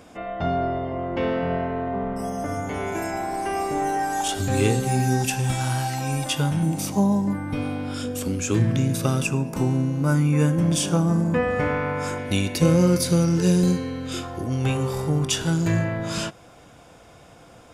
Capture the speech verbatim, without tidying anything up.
深夜里又吹来一阵风，枫树里发出铺满怨声，你的侧脸忽明忽沉。